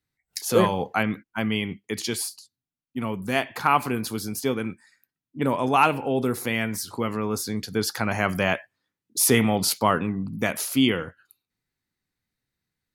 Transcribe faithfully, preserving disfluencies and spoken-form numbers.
So yeah. I'm, I mean, it's just, you know, that confidence was instilled. And, you know, a lot of older fans, whoever are listening to this, kind of have that same old Spartan, that fear.